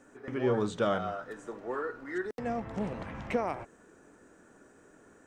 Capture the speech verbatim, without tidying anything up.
The video was done. Uh, is the word weirdest? No. Oh my god.